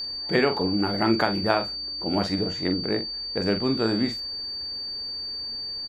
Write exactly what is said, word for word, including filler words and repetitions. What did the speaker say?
pero con una gran calidad, como ha sido siempre, desde el punto de vista